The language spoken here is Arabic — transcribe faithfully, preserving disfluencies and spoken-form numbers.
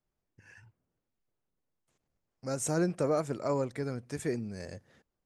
بس هل انت بقى في الاول كده متفق ان